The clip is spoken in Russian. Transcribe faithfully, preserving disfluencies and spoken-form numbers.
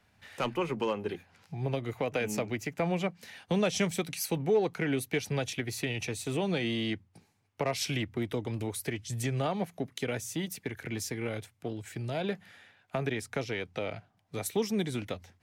Там тоже был Андрей. Много хватает событий к тому же. Ну, начнем все-таки с футбола. Крылья успешно начали весеннюю часть сезона и прошли по итогам двух встреч с «Динамо» в Кубке России. Теперь крылья сыграют в полуфинале. Андрей, скажи, это заслуженный результат?